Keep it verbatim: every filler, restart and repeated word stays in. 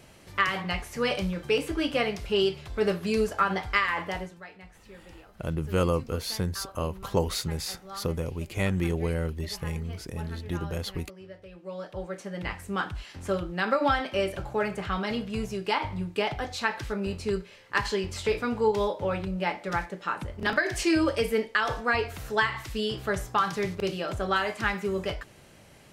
ad next to it, and you're basically getting paid for the views on the ad that is right next to your video. Uh, develop a sense of closeness so that we can be aware of these things and just do the best we can. I believe that they roll it over to the next month. So number one is according to how many views you get, you get a check from YouTube, actually straight from Google, or you can get direct deposit. Number two is an outright flat fee for sponsored videos. A lot of times you will get